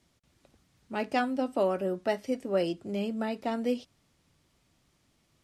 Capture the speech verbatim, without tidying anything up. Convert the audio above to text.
Mae ganddo fo rywbeth i ddweud neu mae ganddi hi?